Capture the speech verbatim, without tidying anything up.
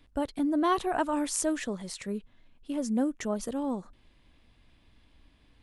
But in the matter of our social history, he has no choice at all.